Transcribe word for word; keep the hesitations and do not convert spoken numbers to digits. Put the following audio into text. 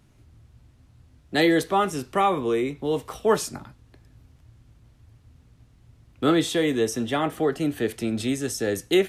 Now your response is probably, well, of course not. Let me show you this. In John fourteen fifteen, Jesus says, if